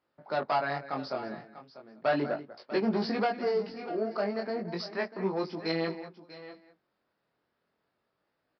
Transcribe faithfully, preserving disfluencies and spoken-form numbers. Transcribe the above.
कर पा रहे हैं कम समय में, पहली बात। लेकिन दूसरी बात यह है कि वो कहीं ना कहीं डिस्ट्रैक्ट भी हो चुके हैं